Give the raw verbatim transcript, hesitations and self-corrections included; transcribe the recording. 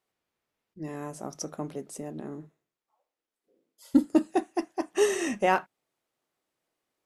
Ja, ist auch zu kompliziert, ja. Ja,